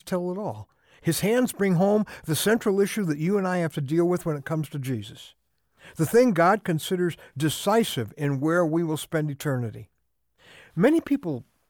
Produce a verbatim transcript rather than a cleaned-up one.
tell it all. His hands bring home the central issue that you and I have to deal with when it comes to Jesus. The thing God considers decisive in where we will spend eternity. Many people